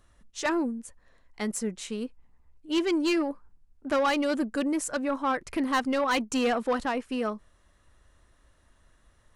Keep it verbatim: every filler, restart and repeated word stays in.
"Jones," answered she, "even you, though I know the goodness of your heart, can have no idea of what I feel."